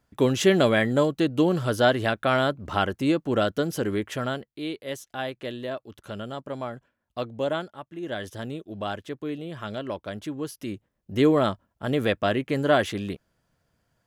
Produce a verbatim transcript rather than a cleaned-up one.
एकुणशे णव्याण्णव ते दोन हजार ह्या काळांत भारतीय पुरातन सर्वेक्षणान ए.एस.आय. केल्ल्या उत्खनना प्रमाण अकबरान आपली राजधानी उबारचे पयलीं हांगा लोकांची वस्ती, देवळां आनी वेपारी केंद्रां आशिल्लीं.